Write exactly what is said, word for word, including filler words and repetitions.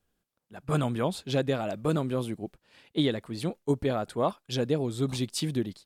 la bonne ambiance, j'adhère à la bonne ambiance du groupe. Et il y a la cohésion opératoire, j'adhère aux objectifs de l'équipe.